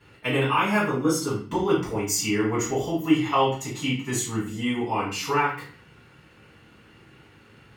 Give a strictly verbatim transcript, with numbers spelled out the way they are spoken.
And then I have a list of bullet points here, which will hopefully help to keep this review on track.